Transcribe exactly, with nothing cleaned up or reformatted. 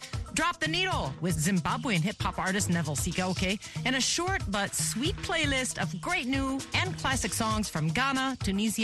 Drop the Needle with Zimbabwean hip-hop artist Neville Sikaoke, and a short but sweet playlist of great new and classic songs from Ghana, Tunisia,